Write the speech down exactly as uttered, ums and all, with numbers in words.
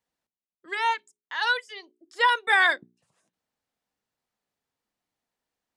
Ripped Ocean Jumper!